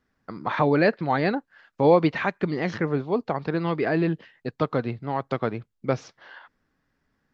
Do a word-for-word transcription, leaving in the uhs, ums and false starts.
محولات معينة. فهو بيتحكم من الآخر في الفولت عن طريق إن هو بيقلل الطاقة دي، نوع الطاقة دي بس.